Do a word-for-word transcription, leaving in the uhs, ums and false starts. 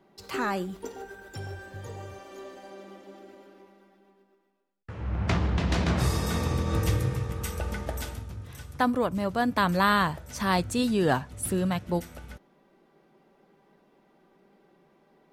ไทยตำรวจเมลเบิร์นตามล่าชายจี้เหยื่อซื้อ MacBook